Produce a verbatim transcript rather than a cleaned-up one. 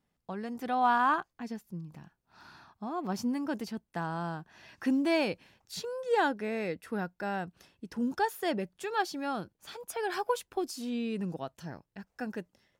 얼른 들어와 하셨습니다. 아, 맛있는 거 드셨다. 근데 신기하게 저 약간 이 돈가스에 맥주 마시면 산책을 하고 싶어지는 것 같아요. 약간 그